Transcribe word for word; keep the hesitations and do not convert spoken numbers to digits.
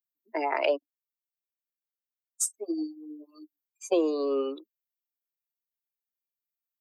É, é. Sim, sim.